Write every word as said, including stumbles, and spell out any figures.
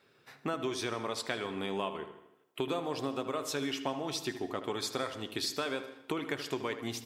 Над озером раскаленной лавы. Туда можно добраться лишь по мостику, который стражники ставят, только чтобы отнести